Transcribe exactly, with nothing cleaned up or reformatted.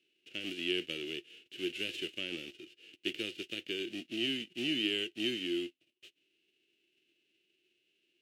time of the year, by the way, to address your finances, because it's like a new new year, new you.